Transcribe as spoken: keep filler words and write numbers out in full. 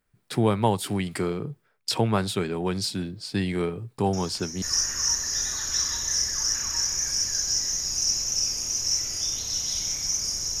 突然冒出一个充满水的温室，是一个多么神秘。